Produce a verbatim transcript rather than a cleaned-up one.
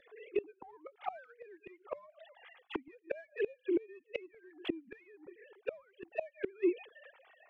in the form of higher energy costs to get back an estimated eight hundred two billion dollars in tax relief.